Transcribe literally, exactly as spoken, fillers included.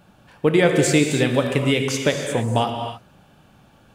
What do you have to say to them? What can they expect from Bart?